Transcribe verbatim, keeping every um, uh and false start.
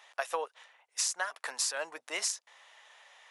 I thought, is Snap concerned with this?